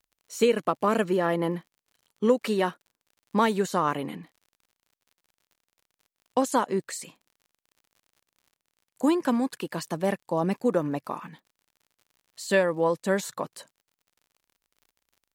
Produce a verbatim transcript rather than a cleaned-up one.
Sirpa Parviainen, lukija Maiju Saarinen. Osa yksi. Kuinka mutkikasta verkkoa me kudommekaan? Sir Walter Scott.